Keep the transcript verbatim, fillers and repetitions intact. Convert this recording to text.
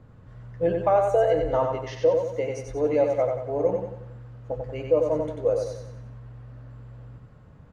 Grillparzer entnahm den Stoff der Historia Francorum von Gregor von Tours.